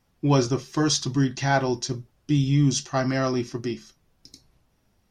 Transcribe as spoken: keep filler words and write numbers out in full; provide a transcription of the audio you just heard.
was the first to breed cattle to be used primarily for beef.